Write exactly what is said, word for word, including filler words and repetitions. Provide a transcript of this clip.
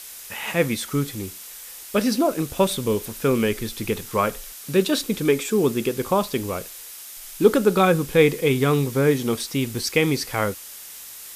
heavy scrutiny. But it's not impossible for filmmakers to get it right. They just need to make sure they get the casting right. Look at the guy who played a young version of Steve Buscemi's character.